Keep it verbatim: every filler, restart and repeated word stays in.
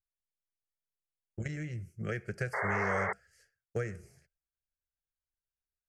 Oui, oui, oui, peut-être, mais euh, oui.